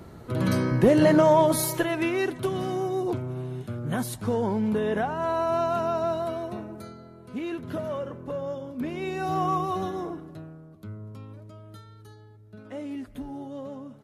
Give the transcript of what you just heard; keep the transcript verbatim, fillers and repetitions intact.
Delle nostre virtù nasconderà il corpo mio e il tuo.